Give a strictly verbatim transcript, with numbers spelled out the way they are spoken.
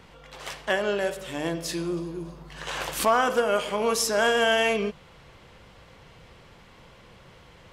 And left hand to Father Hussein.